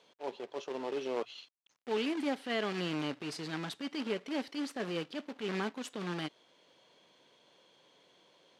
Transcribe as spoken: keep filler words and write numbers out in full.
Όχι, από όσο γνωρίζω όχι. Πολύ ενδιαφέρον είναι επίσης να μας πείτε γιατί αυτή η σταδιακή αποκλιμάκωση των μέτρων.